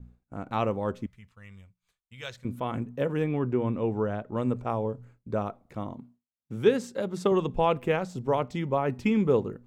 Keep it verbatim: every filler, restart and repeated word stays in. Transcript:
uh, out of R T P Premium. You guys can find everything we're doing over at run the power dot com. This episode of the podcast is brought to you by Team Builder.